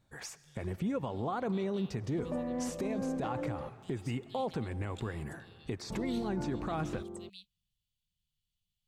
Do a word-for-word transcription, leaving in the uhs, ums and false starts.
And if you have a lot of mailing to do, Stamps dot com is the ultimate no-brainer. It streamlines your process.